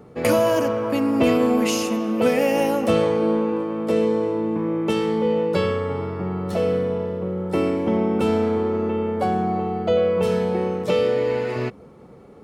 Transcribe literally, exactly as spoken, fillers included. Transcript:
Caught up in your wishing well,